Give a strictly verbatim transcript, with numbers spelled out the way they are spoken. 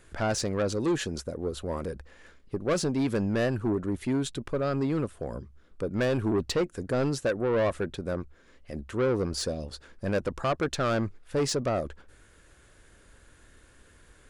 passing resolutions that was wanted. It wasn't even men who would refuse to put on the uniform, but men who would take the guns that were offered to them and drill themselves, and at the proper time face about.